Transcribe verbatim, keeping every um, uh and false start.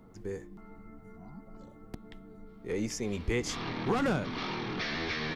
Bit. Yeah, you see me, bitch. Run up!